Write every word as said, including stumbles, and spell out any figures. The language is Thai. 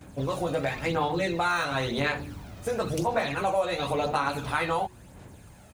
ผมก็ควรจะแบ่งให้น้องเล่นบ้างอะไรอย่างเงี้ยซึ่งแต่ผมก็แบ่งนะเราก็เล่นกับคนละตาสุดท้ายน้อง